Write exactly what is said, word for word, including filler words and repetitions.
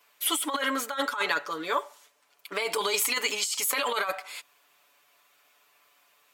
susmalarımızdan kaynaklanıyor ve dolayısıyla da ilişkisel olarak